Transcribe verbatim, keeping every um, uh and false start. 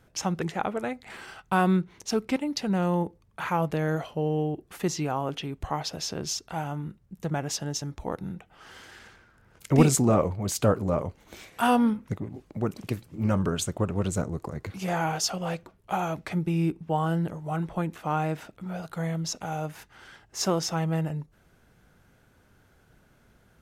something's happening. Um, so getting to know how their whole physiology processes um, the medicine is important. And what the, is low? What start low? Um, like what? Give numbers. Like what? What does that look like? Yeah. So like uh, can be one or one point five milligrams of psilocybin and